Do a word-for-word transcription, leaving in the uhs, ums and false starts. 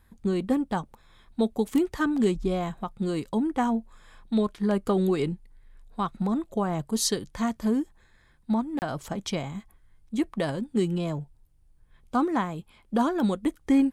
người đơn độc, một cuộc viếng thăm người già hoặc người ốm đau, một lời cầu nguyện, hoặc món quà của sự tha thứ, món nợ phải trả, giúp đỡ người nghèo. Tóm lại, đó là một đức tin